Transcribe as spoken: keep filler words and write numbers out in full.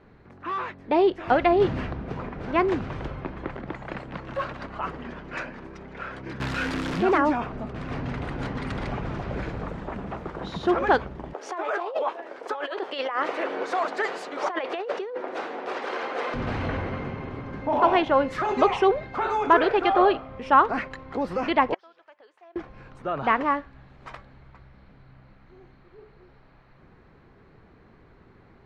Đây, ở đây. Nhanh. Thế nào? Súng thật. Sao lại cháy? Ngọn lửa thật kỳ lạ. Sao lại cháy chứ? Không hay rồi. Mất súng. Bao đuổi theo cho tôi. Rõ. Đưa đạn cho tôi, tôi phải thử xem. Đạn à?